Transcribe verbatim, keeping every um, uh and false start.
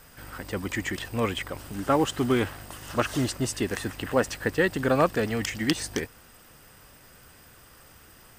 хотя бы чуть-чуть ножичком, для того, чтобы башку не снести. Это все-таки пластик, хотя эти гранаты, они очень увесистые.